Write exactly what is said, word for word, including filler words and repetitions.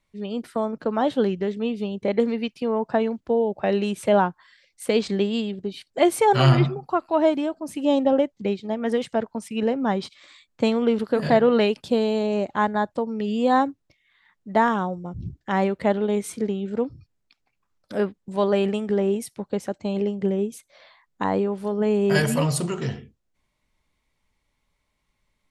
vinte foi o ano que eu mais li, dois mil e vinte. Aí dois mil e vinte e um eu caí um pouco, aí li, sei lá, seis livros. Esse ano mesmo Aham. com a correria eu consegui ainda ler três, né? Mas eu espero conseguir ler mais. Tem um livro que eu quero É. ler que é Anatomia da Alma. Aí eu quero ler esse livro. Eu vou ler ele em inglês, porque só tem ele em inglês. Aí eu vou ler Aí ele. falando sobre o quê?